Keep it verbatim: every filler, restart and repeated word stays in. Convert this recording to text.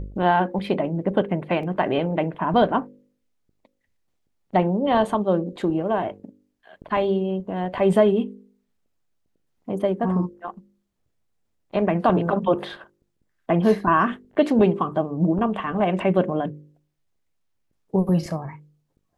Và cũng chỉ đánh mấy cái vợt phèn phèn thôi, tại vì em đánh phá vợt lắm. Đánh uh, xong rồi chủ yếu là thay uh, thay dây ấy. Thay dây các Ờ, thứ đó. Em đánh toàn bị cong ừ. vợt, đánh hơi phá. Cứ trung bình khoảng tầm bốn năm tháng là em thay vợt một lần. Ui rồi.